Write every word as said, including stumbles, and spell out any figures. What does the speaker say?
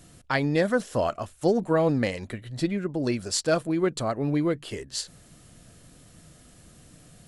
I never thought a full-grown man could continue to believe the stuff we were taught when we were kids.